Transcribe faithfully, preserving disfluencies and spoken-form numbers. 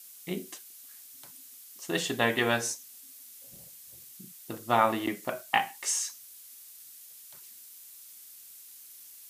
eight. So this should now give us the value for x.